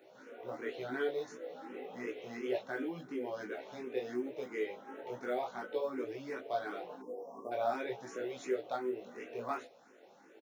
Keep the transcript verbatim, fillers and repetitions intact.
los regionales, este, y hasta el último de la gente de U T E que, que trabaja todos los días para, para dar este servicio tan este, básico.